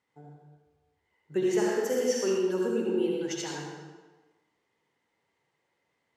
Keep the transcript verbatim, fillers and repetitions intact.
Byli zachwyceni swoimi nowymi umiejętnościami.